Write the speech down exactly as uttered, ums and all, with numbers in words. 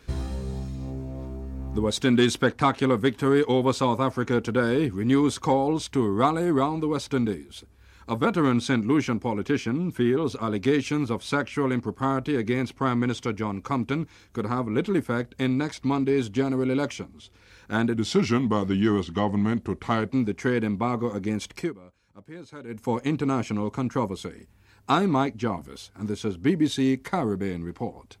The West Indies' spectacular victory over South Africa today renews calls to rally round the West Indies. A veteran Saint Lucian politician feels allegations of sexual impropriety against Prime Minister John Compton could have little effect in next Monday's general elections. And a decision by the U S government to tighten the trade embargo against Cuba appears headed for international controversy. I'm Mike Jarvis, and this is B B C Caribbean Report.